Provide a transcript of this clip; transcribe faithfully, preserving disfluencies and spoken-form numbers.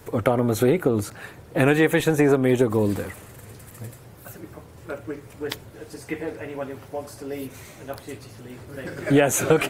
autonomous vehicles, energy efficiency is a major goal there. I think we, we, we're just give anyone who wants to leave an opportunity to leave. Yes, okay.